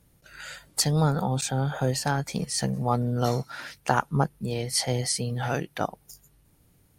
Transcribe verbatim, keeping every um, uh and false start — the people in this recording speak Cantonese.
請問我想去沙田盛運路搭乜嘢車先去到